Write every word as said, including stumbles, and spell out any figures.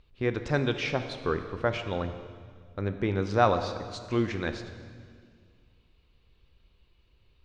He had attended Shaftesbury professionally and had been a zealous exclusionist.